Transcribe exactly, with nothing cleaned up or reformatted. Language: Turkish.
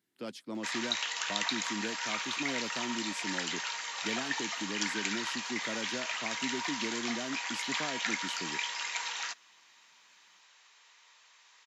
açıklamasıyla parti içinde tartışma yaratan bir isim oldu. Gelen tepkiler üzerine Şükrü Karaca partideki görevinden istifa etmek istedi.